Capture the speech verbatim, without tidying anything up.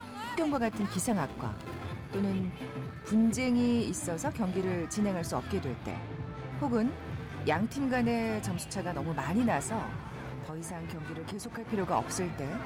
폭동과 같은 기상악화 또는 분쟁이 있어서 경기를 진행할 수 없게 될 때, 혹은 양팀 간의 점수차가 너무 많이 나서 더 이상 경기를 계속할 필요가 없을 때